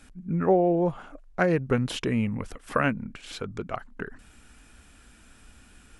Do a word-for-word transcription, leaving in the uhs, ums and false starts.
"No, I had been staying with a friend," said the doctor.